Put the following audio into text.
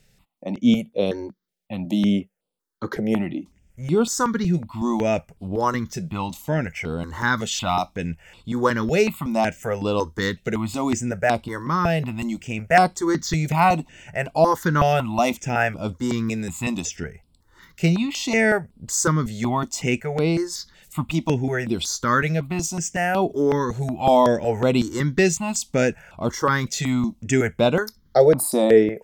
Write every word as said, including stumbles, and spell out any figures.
and eat and and be a community. You're somebody who grew up wanting to build furniture and have a shop, and you went away from that for a little bit, but it was always in the back of your mind, and then you came back to it. So you've had an off and on lifetime of being in this industry. Can you share some of your takeaways for people who are either starting a business now or who are already in business but are trying to do it better? I would say